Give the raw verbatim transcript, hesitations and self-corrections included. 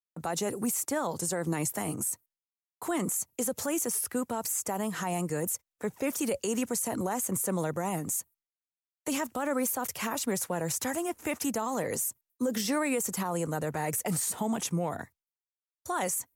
budget, we still deserve nice things. Quince is a place to scoop up stunning high-end goods for fifty to eighty percent less than similar brands. They have buttery soft cashmere sweaters starting at fifty dollars, luxurious Italian leather bags, and so much more. Plus,